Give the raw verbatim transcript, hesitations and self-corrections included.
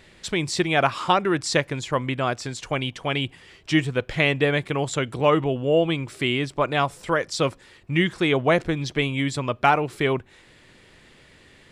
It's been sitting at one hundred seconds from midnight since twenty twenty due to the pandemic and also global warming fears, but now threats of nuclear weapons being used on the battlefield